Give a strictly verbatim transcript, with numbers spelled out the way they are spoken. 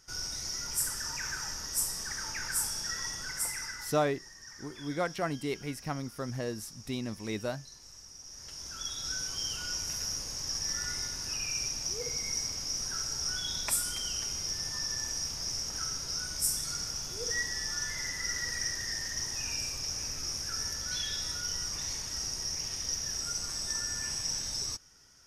So, we got Johnny Depp. He's coming from his den of leather.